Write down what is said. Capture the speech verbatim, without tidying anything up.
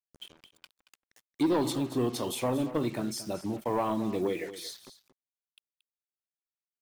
It also includes Australian pelicans that move around in the waters.